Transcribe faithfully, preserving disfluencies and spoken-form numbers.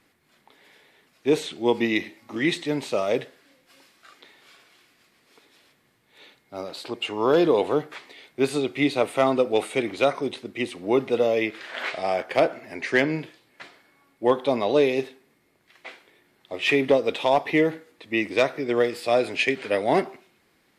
This will be greased inside. Now that slips right over. This is a piece I've found that will fit exactly to the piece of wood that I uh, cut and trimmed, worked on the lathe. I've shaved out the top here to be exactly the right size and shape that I want.